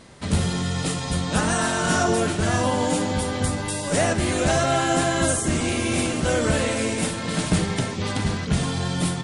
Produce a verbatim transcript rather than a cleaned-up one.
I would know, have you ever seen the rain?